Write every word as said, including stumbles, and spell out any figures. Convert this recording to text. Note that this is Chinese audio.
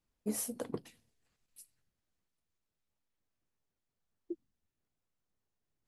意思的。